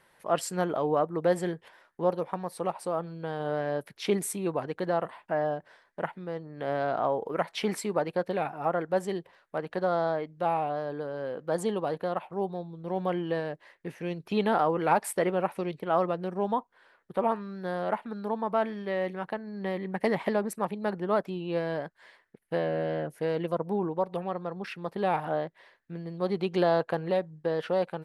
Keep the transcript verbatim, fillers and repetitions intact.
في ارسنال او قبله بازل. وبرضه محمد صلاح سواء آه، في تشيلسي وبعد كده راح آه، راح من آه، او راح تشيلسي وبعد كده طلع عرى البازل، وبعد كده اتباع ل- بازل، وبعد كده راح روما، ومن روما ل- لفيورنتينا او العكس تقريبا، راح فيورنتينا الاول بعدين روما. وطبعا آه، راح من روما بقى ل- لمكان المكان الحلو اللي بيسمع فيه المجد دلوقتي، آه، في في ليفربول. وبرضه عمر مرموش لما طلع آه، من وادي دجلة كان لعب شوية، كان